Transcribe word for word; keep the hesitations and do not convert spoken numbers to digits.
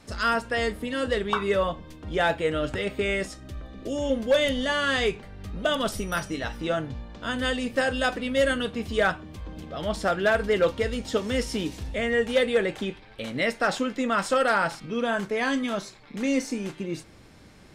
hasta el final del vídeo y a que nos dejes un buen like. Vamos sin más dilación a analizar la primera noticia y vamos a hablar de lo que ha dicho Messi en el diario El Equipo en estas últimas horas. Durante años Messi y Cristiano